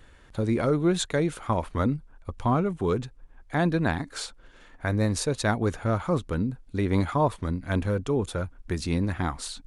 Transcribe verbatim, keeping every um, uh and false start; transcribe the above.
So the ogress gave Halfman a pile of wood and an axe, and then set out with her husband, leaving Halfman and her daughter busy in the house.